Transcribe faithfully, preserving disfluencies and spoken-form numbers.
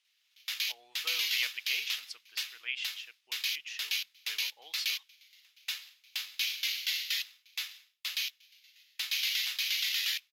Although the obligations of this relationship were mutual, they were also